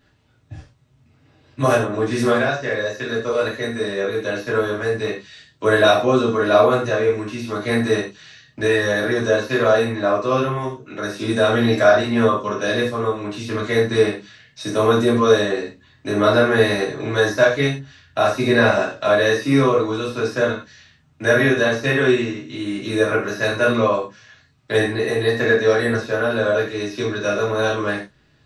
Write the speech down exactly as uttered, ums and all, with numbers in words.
Bueno, muchísimas gracias, agradecerle a toda la gente de Río Tercero, obviamente, por el apoyo, por el aguante. Había muchísima gente de Río Tercero ahí en el autódromo. Recibí también el cariño por teléfono, muchísima gente se tomó el tiempo de, de mandarme un mensaje. Así que nada, agradecido, orgulloso de ser de Río Tercero y, y, y de representarlo en, en esta categoría nacional. La verdad que siempre tratamos de darme